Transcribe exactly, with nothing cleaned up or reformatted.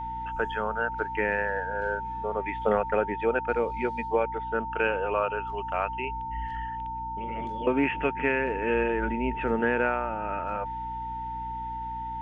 stagione perché eh, non ho visto nella televisione, però io mi guardo sempre i risultati. Mm, ho visto che eh, all'inizio non era